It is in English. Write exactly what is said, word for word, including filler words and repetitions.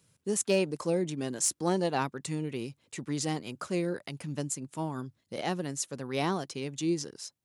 This gave the clergyman a splendid opportunity to present in clear and convincing form the evidence for the reality of Jesus.